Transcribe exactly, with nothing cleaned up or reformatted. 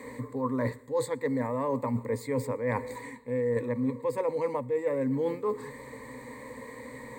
por la esposa que me ha dado tan preciosa. Vea, eh, la, mi esposa es la mujer más bella del mundo.